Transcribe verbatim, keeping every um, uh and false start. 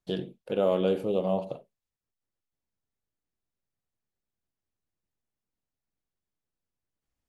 Sí, pero lo disfruto, me gusta.